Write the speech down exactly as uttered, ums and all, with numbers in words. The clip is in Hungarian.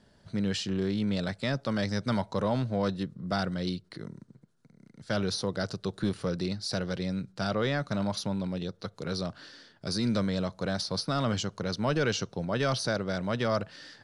minősülő e-maileket, amelyeknek nem akarom, hogy bármelyik felhőszolgáltató külföldi szerverén tárolják, hanem azt mondom, hogy ott akkor ez a, az Indamail, akkor ezt használom, és akkor ez magyar, és akkor magyar szerver, magyar